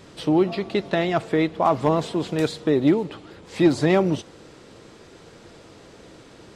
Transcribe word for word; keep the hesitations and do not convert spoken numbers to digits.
Saúde que tenha feito avanços nesse período. Fizemos